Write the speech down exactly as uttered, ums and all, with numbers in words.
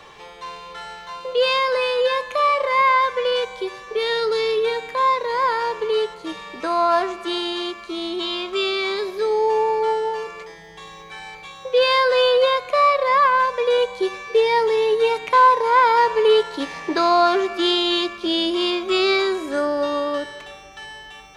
Белые кораблики, белые кораблики, дождики везут. Белые кораблики, белые кораблики, дождики везут.